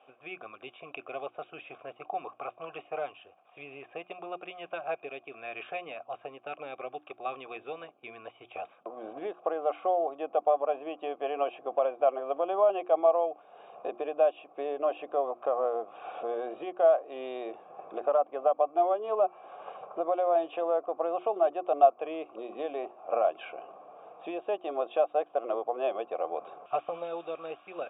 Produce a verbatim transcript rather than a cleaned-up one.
сдвигом личинки кровососущих насекомых проснулись раньше. В связи с этим было принято оперативное решение о санитарной обработке плавневой зоны именно сейчас. Сдвиг произошел где-то по развитию переносчиков паразитарных заболеваний, комаров, передач переносчиков Зика и лихорадки западного Нила. Заболевание человека произошло на где-то на три недели раньше. В связи с этим вот сейчас экстренно выполняем эти работы. Основная ударная сила